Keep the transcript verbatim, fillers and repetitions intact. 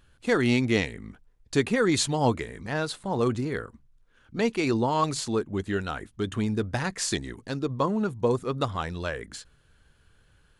Carrying game. To carry small game as follow deer. Make a long slit with your knife between the back sinew and the bone of both of the hind legs.